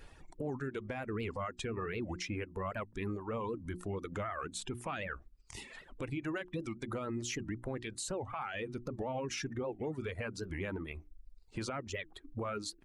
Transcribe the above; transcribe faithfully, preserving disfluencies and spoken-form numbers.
ordered a battery of artillery which he had brought up in the road before the guards to fire. But he directed that the guns should be pointed so high that the balls should go over the heads of the enemy. His object was